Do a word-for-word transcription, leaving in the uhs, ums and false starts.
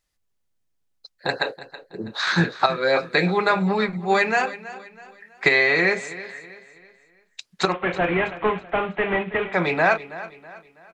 A ver, tengo una muy buena que es, ¿tropezarías constantemente al caminar